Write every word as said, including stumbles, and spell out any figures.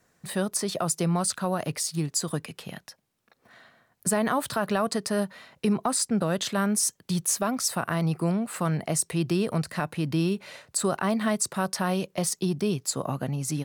vierzig aus dem Moskauer Exil zurückgekehrt. Sein Auftrag lautete, im Osten Deutschlands die Zwangsvereinigung von S P D und K P D zur Einheitspartei S E D zu organisieren.